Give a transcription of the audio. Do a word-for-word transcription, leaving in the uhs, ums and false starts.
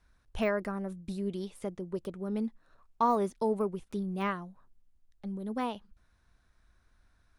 "Paragon of beauty," said the wicked woman, "all is over with thee now," and went away.